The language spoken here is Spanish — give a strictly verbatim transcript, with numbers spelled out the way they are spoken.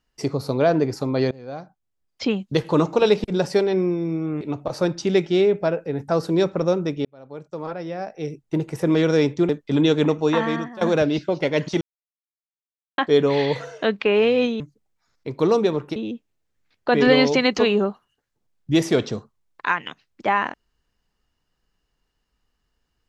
hijos son grandes, que son mayores de edad. Sí. Desconozco la legislación en, nos pasó en Chile que, para, en Estados Unidos, perdón, de que para poder tomar allá eh, tienes que ser mayor de veintiuno. El único que no podía ah. pedir un trago era mi hijo, que acá en Chile. Pero ok. En Colombia, porque... Sí. ¿Cuántos pero, años tiene tu hijo? dieciocho. Ah, no, ya.